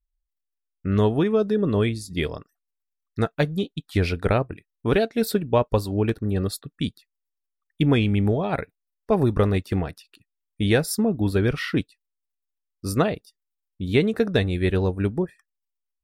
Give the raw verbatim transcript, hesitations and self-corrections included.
Но выводы мной сделаны. На одни и те же грабли вряд ли судьба позволит мне наступить. И мои мемуары по выбранной тематике я смогу завершить. Знаете, я никогда не верила в любовь.